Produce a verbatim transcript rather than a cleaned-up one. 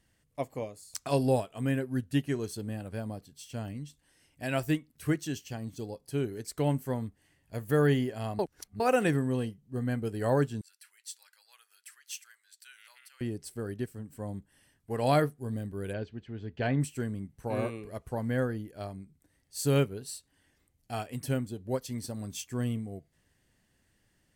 Of course. A lot. I mean, a ridiculous amount of how much it's changed. And I think Twitch has changed a lot too. It's gone from a very... Um, I don't even really remember the origins of Twitch like a lot of the Twitch streamers do. I'll tell you it's very different from what I remember it as, which was a game streaming pri- mm. a primary um, service uh, in terms of watching someone stream or